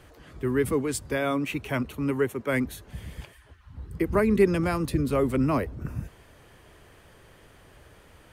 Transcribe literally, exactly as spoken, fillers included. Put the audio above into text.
The river was down, she camped on the riverbanks. It rained in the mountains overnight.